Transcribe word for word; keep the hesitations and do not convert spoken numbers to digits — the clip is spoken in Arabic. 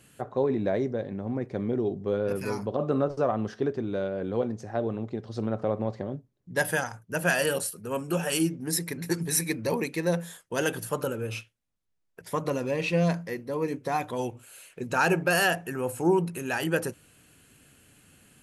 قوي للعيبه ان هم يكملوا ب- ب- دفع بغض النظر عن مشكله ال- اللي هو الانسحاب، وانه ممكن يتخصم منك ثلاث نقط كمان. دفع دفع ايه يا اسطى؟ ده ممدوح عيد مسك ال- مسك الدوري كده وقال لك اتفضل يا باشا، اتفضل يا باشا الدوري بتاعك اهو. انت عارف بقى المفروض اللعيبه